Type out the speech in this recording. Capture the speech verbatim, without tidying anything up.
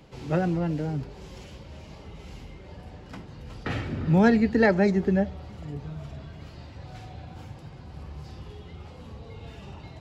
बघा बघा बघा मोबाईल किती लाख भाई जितना